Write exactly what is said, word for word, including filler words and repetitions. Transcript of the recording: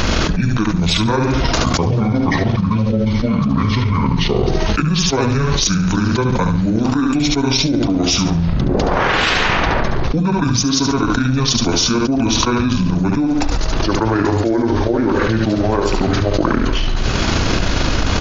internacional, estamos hablando de personas que tienen un tipo de violencia generalizada. En España se enfrentan a nuevos retos para su aprobación. Una princesa caraqueña se pasea por las calles de Nueva York. Siempre me dieron todo lo mejor y ahora es mi turno de hacer lo mismo por ellos.